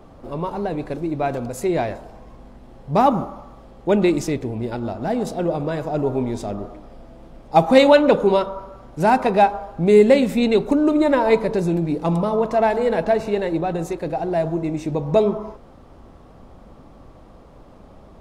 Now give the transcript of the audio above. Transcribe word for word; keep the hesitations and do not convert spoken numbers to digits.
amma Allah bai karbi ibadan ba sai yaya? Babu wanda ya isa ya tuhumi Allah, la yus'alu amma yaf'alu hum yus'alu. Akwai wanda kuma zaka ga mai laifi ne kullum yana aikata zunubi, amma wata rana yana tashi yana ibadan sai kaga Allah ya bude mishi babban